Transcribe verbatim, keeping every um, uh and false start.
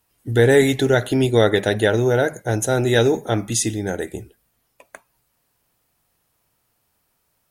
Bere egitura kimikoak eta jarduerak antza handia du anpizilinarekin.